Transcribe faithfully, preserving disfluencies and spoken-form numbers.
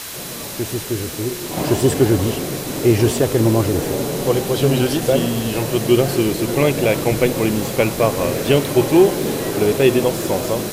Je sais ce que je fais, je sais ce que je dis, et je sais à quel moment je le fais. Pour les prochaines municipales, si Jean-Claude Gaudin se, se plaint que la campagne pour les municipales part bien trop tôt, vous n'avez pas aidé dans ce sens, hein.